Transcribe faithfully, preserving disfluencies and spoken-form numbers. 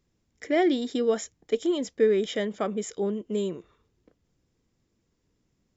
Clearly he was taking inspiration from his own name.